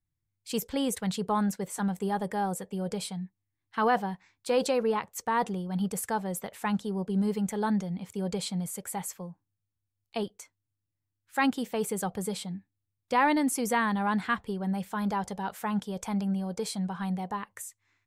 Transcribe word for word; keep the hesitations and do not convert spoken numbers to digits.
She's pleased when she bonds with some of the other girls at the audition. However, J J reacts badly when he discovers that Frankie will be moving to London if the audition is successful. eight. Frankie faces opposition. Darren and Suzanne are unhappy when they find out about Frankie attending the audition behind their backs.